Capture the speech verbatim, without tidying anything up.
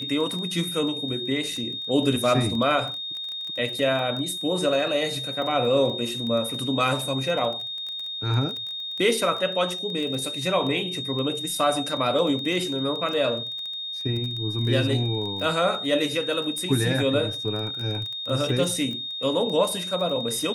tem outro motivo para eu não comer peixe ou derivados do Sim. mar, é que a minha esposa ela é alérgica a camarão, peixe do mar, fruto do mar de forma geral. Aham. Peixe ela até pode comer, mas só que geralmente o problema é que eles fazem camarão e o peixe na mesma panela. Sim, usa o E a, ale... mesmo Aham, e a alergia dela é muito colher sensível, pra né? misturar. É, eu Aham, então sei. assim, eu não gosto de camarão, mas se eu